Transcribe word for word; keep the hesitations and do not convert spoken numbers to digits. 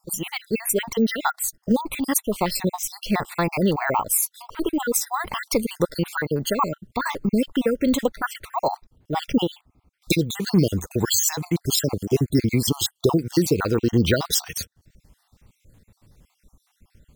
Vivid weird Latin jobs. One can ask professionals you can't find anywhere else, including those who aren't actively looking for a new job, but might be open to the perfect role, like me. In a given month, over seventy percent of LinkedIn users don't visit other leading job sites.